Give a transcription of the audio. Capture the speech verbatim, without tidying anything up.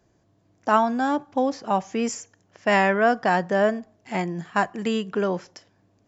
Towner Post Office Farrer Garden and Hartley